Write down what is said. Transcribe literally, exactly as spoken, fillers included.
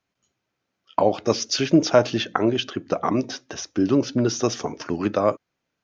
Auch das zwischenzeitlich angestrebte Amt des Bildungsministers von Florida